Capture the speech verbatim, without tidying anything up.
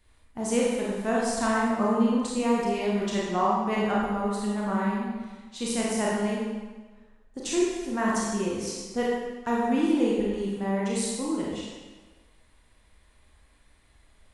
As if for the first time owning to the idea which had long been uppermost in her mind, she said suddenly, "The truth of the matter is that I really believe marriage is foolish."